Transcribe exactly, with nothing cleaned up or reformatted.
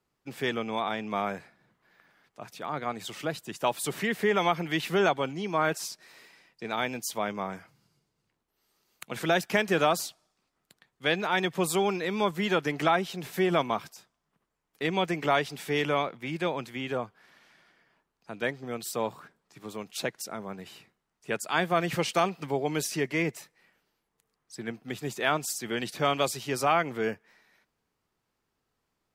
Fehler nur einmal. Da dachte ich, ja, gar nicht so schlecht. Ich darf so viel Fehler machen, wie ich will, aber niemals den einen zweimal. Und vielleicht kennt ihr das, wenn eine Person immer wieder den gleichen Fehler macht, immer den gleichen Fehler, wieder und wieder, dann denken wir uns doch, die Person checkt es einfach nicht. Die hat es einfach nicht verstanden, worum es hier geht. Sie nimmt mich nicht ernst, sie will nicht hören, was ich hier sagen will.